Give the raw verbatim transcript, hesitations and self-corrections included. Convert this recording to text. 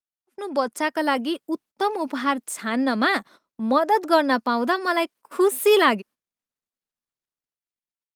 आफ्नो बच्चाका लागि उत्तम उपहार छान्नमा मद्दत गर्न पाउँदा मलाई खुसी लाग्यो।